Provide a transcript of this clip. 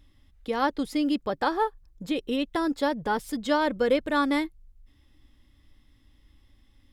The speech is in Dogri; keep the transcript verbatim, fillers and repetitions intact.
क्या तुसें गी पता हा जे एह् ढांचा दस ज्हार ब'रे पराना ऐ?